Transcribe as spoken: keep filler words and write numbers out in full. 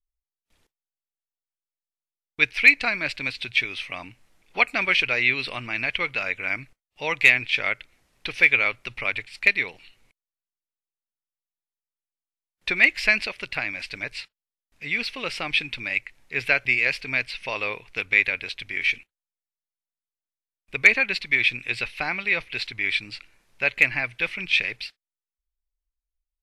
With three time estimates to choose from, what number should I use on my network diagram or Gantt chart to figure out the project schedule? To make sense of the time estimates, a useful assumption to make is that the estimates follow the beta distribution. The beta distribution is a family of distributions that can have different shapes